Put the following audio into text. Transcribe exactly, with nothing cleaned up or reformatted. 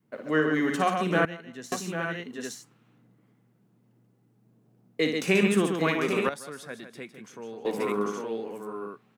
where we were talking about it and just talking about it and just it came to a point where the wrestlers had to take control over control over